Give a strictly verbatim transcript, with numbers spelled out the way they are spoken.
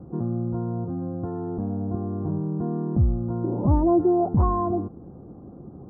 Wanna get out of